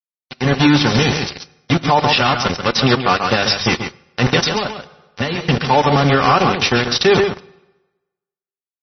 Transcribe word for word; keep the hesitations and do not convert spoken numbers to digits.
Interviews are new. You call the shots on what's in your podcast, too. And guess what? Now you can call them on your auto insurance, too.